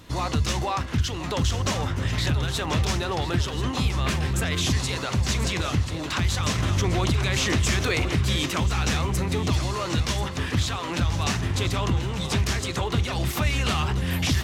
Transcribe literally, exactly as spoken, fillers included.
瓜的德瓜，种豆收豆，忍了这么多年了，我们容易吗？在世界的经济的舞台上，中国应该是绝对一条大梁。曾经捣过乱的都让让吧，这条龙已经抬起头的要飞了。